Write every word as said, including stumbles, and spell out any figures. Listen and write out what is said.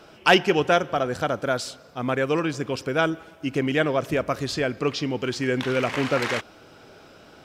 Hay que votar para dejar atrás a María Dolores de Cospedal y que Emiliano García Paje sea el próximo presidente de la Junta de Castilla.